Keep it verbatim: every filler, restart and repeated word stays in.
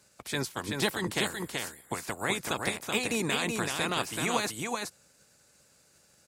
Options from Options different, from different carriers with the rates, with the up, rates to up to eighty-nine percent off U S